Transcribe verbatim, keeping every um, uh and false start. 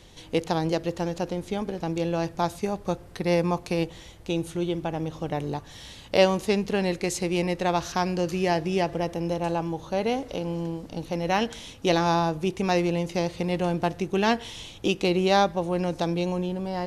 estaban ya prestando esta atención, pero también los espacios pues creemos que, que influyen para mejorarla. Es un centro en el que se viene trabajando día a día por atender a las mujeres en, en general y a las víctimas de violencia de género en particular, y quería pues bueno también unirme a